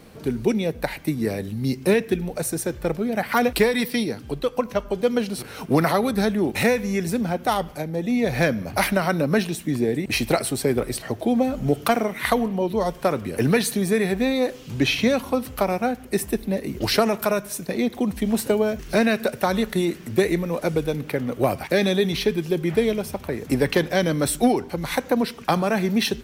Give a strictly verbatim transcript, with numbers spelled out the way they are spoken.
البنية التحتية المئات المؤسسات التربوية راهي حالة كارثية، قلتها قدام مجلس ونعاودها اليوم. هذه يلزمها تعب عملية هامة. احنا عندنا مجلس وزاري باش يترأسه السيد رئيس الحكومة مقرر حول موضوع التربية. المجلس الوزاري هذايا باش ياخذ قرارات استثنائية، وان شاء الله القرارات الاستثنائية تكون في مستوى. انا تعليقي دائما وابدا كان واضح، انا لاني شادد لا بداية لا سقية. اذا كان انا مسؤول فما حتى مشكل، اما راهي مش